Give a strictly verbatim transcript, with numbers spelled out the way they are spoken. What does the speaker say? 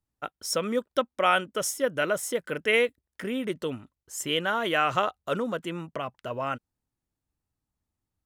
संयुक्तप्रान्तस्य दलस्य कृते क्रीडितुं सेनायाः अनुमतिं प्राप्तवान्।